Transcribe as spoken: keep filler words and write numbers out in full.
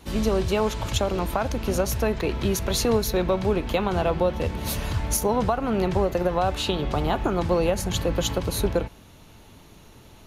Видела девушку в черном фартуке за стойкой и спросила у своей бабули, кем она работает. Слово «бармен» мне было тогда вообще непонятно, но было ясно, что это что-то супер